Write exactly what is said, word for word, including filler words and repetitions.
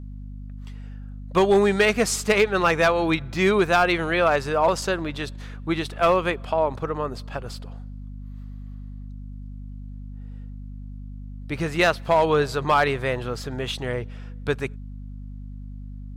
But when we make a statement like that, what we do without even realizing it, all of a sudden we just we just elevate Paul and put him on this pedestal. Because yes, Paul was a mighty evangelist and missionary, but the